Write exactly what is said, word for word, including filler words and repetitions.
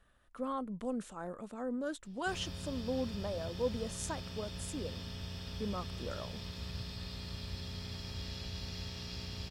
grand bonfire of our most worshipful Lord Mayor will be a sight worth seeing, remarked the Earl.